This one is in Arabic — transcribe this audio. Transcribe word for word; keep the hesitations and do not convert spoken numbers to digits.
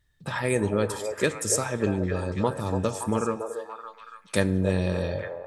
ده حاجة دلوقتي افتكرت صاحب المطعم ده في مرة كان